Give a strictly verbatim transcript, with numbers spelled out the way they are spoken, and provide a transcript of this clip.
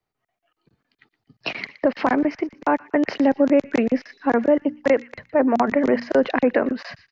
The pharmacy department's laboratories are well equipped by modern research items.